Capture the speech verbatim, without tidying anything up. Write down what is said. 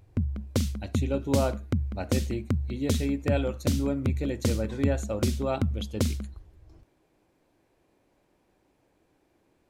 Atxilotuak, batetik, ihes egitea lortzen duen Mikel Etxeberria zauritua, bestetik.